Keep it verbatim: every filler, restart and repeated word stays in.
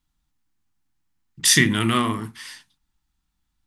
Sí, no, no.